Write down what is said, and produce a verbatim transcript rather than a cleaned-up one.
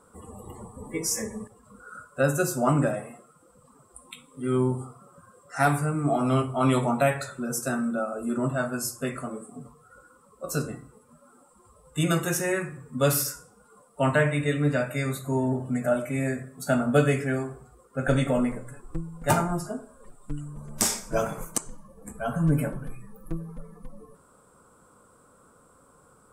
एक second. There's this one guy. You have him on on your contact list and uh, you don't have his pic on your phone. What's his name? तीन हफ्ते से बस contact detail में जाके उसको निकाल के उसका नंबर देख रहे हो पर कभी कॉल नहीं करते. क्या नाम है उसका? राघव. राघव में क्या बोलेंगे?